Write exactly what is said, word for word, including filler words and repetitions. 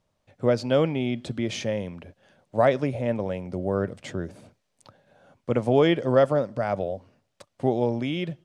who has no need to be ashamed, rightly handling the word of truth. But avoid irreverent babble, for it will lead